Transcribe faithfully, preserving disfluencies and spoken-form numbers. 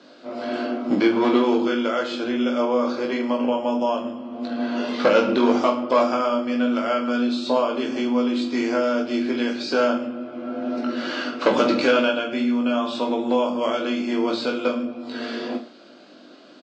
ببلوغ العشر الأواخر من رمضان، فأدوا حقها من العمل الصالح والاجتهاد في الإحسان. فقد كان نبينا صلى الله عليه وسلم